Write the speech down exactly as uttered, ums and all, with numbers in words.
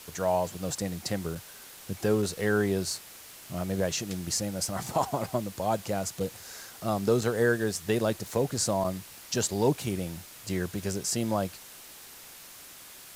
draws with no standing timber, that those areas, uh, maybe I shouldn't even be saying this on, our, on the podcast, but um, those are areas they like to focus on just locating deer, because it seemed like